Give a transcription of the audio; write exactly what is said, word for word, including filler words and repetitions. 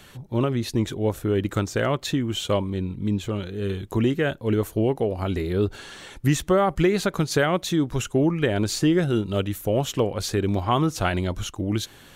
undervisningsordfører i De Konservative, som min, min øh, kollega Oliver Fruergaard har lavet. Vi spørger, blæser konservative på skolelærernes sikkerhed, når de foreslår at sætte Mohammed-tegninger på skole?